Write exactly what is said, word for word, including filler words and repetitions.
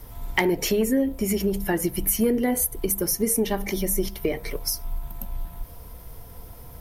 Eine These, die sich nicht falsifizieren lässt, ist aus wissenschaftlicher Sicht wertlos.